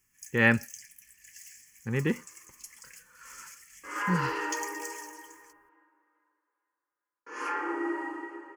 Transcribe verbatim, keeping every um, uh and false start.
เกมอันนี้ดิ